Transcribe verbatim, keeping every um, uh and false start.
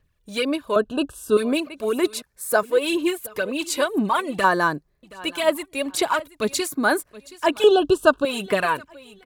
ییٚمہ ہوٹلٕکۍ سومنگ پولٕچ صفٲیی ہنٛز کٔمی چھےٚ من ڈالان تکیاز تم چھ اتھ پٔچھس منٛز اکی لٹہِ صفٲیی کران۔